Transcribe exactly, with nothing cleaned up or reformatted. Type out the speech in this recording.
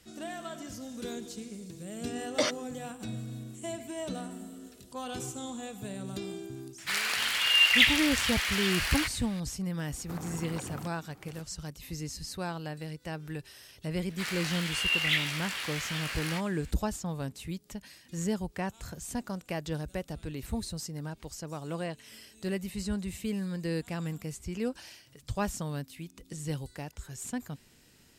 Estrela deslumbrante, bela olhar, revela, coração revela. Vous pouvez aussi appeler Fonction Cinéma si vous désirez savoir à quelle heure sera diffusée ce soir la véritable, la véridique légende du Socodaman de Marcos en appelant le trois cent vingt-huit zéro quatre cinquante-quatre. Je répète, appelez Fonction Cinéma pour savoir l'horaire de la diffusion du film de Carmen Castillo, trois cent vingt-huit zéro quatre cinquante-quatre.